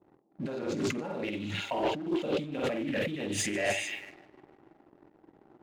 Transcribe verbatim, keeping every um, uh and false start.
Desafortunadament, el club patia una fallida financera.